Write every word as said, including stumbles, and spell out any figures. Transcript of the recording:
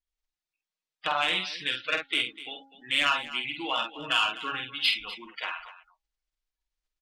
Thais nel frattempo ne ha individuato un altro nel vicino vulcano.